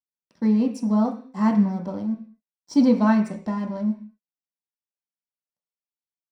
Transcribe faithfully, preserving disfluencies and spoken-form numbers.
creates wealth admirably. She divides it badly.